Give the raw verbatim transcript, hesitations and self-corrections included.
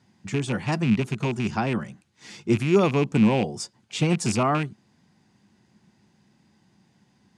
Managers are having difficulty hiring. If you have open roles, chances are